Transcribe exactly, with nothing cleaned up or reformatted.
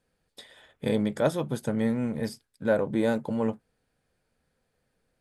En mi caso, pues también es, claro, vean cómo los